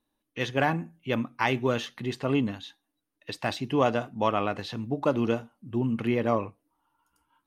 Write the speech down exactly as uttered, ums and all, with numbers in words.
És gran i amb aigües cristal·lines. Està situada vora la desembocadura d'un rierol.